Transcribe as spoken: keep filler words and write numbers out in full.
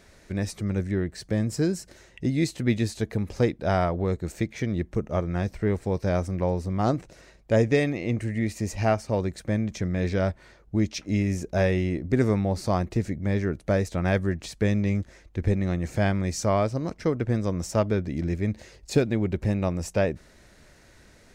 an estimate of your expenses. It used to be just a complete uh, work of fiction. You put, I don't know, three or four thousand dollars a month. They then introduced this household expenditure measure, which is a bit of a more scientific measure. It's based on average spending, depending on your family size. I'm not sure it depends on the suburb that you live in. It certainly would depend on the state.